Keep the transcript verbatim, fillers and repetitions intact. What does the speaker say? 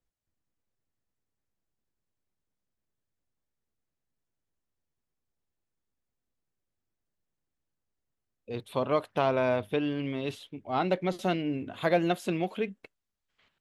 اتفرجت على فيلم اسمه، عندك مثلا حاجة لنفس المخرج؟